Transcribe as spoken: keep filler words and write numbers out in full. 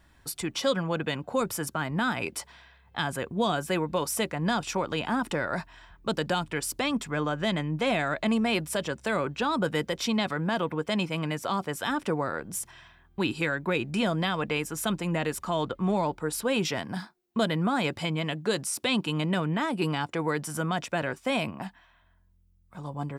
Those two children would have been corpses by night. As it was, they were both sick enough shortly after. But the doctor spanked Rilla then and there, and he made such a thorough job of it that she never meddled with anything in his office afterwards. We hear a great deal nowadays of something that is called moral persuasion. But in my opinion, a good spanking and no nagging afterwards is a much better thing. Rilla wondered